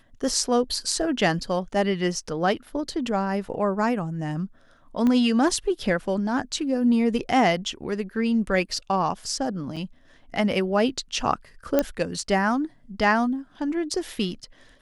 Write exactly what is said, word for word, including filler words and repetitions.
the slopes so gentle that it is delightful to drive or ride on them, only you must be careful not to go near the edge where the green breaks off suddenly and a white chalk cliff goes down, down hundreds of feet